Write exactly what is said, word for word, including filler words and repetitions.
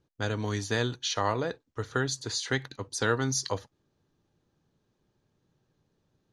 Mademoiselle Charlotte prefers the strict observance of